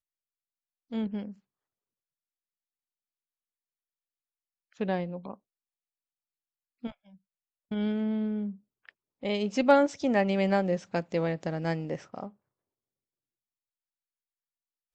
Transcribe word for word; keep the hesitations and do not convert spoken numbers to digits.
うんうん。辛いのが。うんうん。うーん。えー一番好きなアニメなんですかって言われたら何ですか？